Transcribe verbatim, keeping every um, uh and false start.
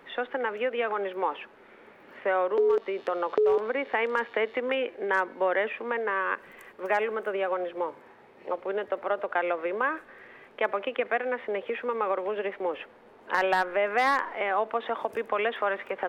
ώστε να βγει ο διαγωνισμός. Θεωρούμε ότι τον Οκτώβρη θα είμαστε έτοιμοι να μπορέσουμε να βγάλουμε το διαγωνισμό, όπου είναι το πρώτο καλό βήμα, και από εκεί και πέρα να συνεχίσουμε με γοργούς ρυθμούς. Αλλά βέβαια, ε, όπως έχω πει πολλές φορές και θα